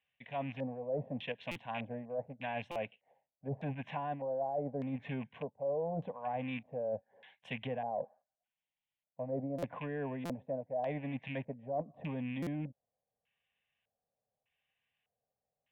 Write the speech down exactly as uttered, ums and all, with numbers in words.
becomes in relationships sometimes, where you recognize, like, this is the time where I either need to propose or I need to, to get out. Or maybe in a career where you understand, okay, I either need to make a jump to a new